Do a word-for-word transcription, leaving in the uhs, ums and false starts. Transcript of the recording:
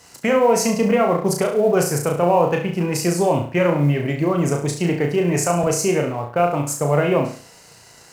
первого сентября в Иркутской области стартовал отопительный сезон. Первыми в регионе запустили котельные самого северного Катангского района.